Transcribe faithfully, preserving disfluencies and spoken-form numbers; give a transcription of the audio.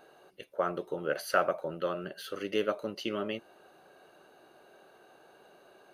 e quando conversava con donne sorrideva continuamente.